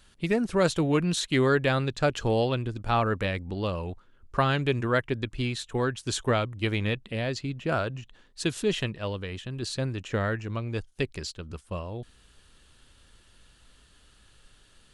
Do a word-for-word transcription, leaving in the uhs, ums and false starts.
He then thrust a wooden skewer down the touch hole into the powder bag below, primed and directed the piece towards the scrub, giving it, as he judged, sufficient elevation to send the charge among the thickest of the foe.